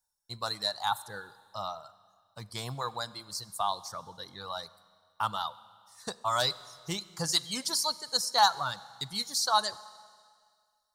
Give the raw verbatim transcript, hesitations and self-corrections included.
Anybody that after uh, a game where Wemby was in foul trouble that you're like, I'm out. All right? He, because if you just looked at the stat line, if you just saw that